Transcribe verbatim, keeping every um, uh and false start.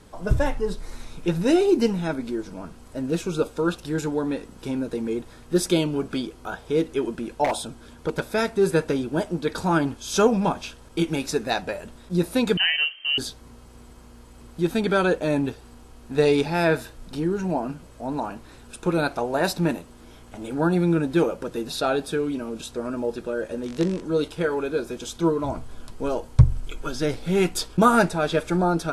The fact is, if they didn't have a Gears one, and this was the first Gears of War game that they made, this game would be a hit, it would be awesome. But the fact is that they went in decline so much, it makes it that bad. You think about it, you think about it, and they have Gears one online. It was put in at the last minute, and they weren't even going to do it, but they decided to, you know, just throw in a multiplayer, and they didn't really care what it is, they just threw it on. Well, it was a hit. Montage after montage.